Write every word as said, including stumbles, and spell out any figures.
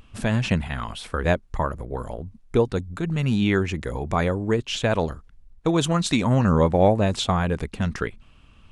fashion house for that part of the world, built a good many years ago by a rich settler who was once the owner of all that side of the country.